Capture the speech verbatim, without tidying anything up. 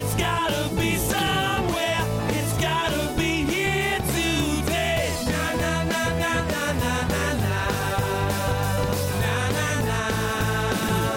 It's gotta be somewhere, it's gotta be here today. Na na na na na na na na.